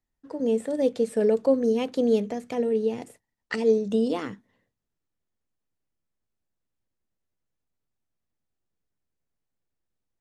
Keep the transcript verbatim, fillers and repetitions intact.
con eso de que solo comía quinientas calorías al día.